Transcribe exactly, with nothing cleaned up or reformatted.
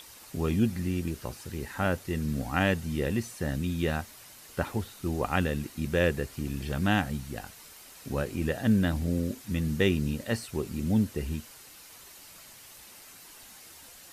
ويدلي بتصريحات معادية للسامية تحث على الإبادة الجماعية، وإلى أنه من بين أسوأ منتهك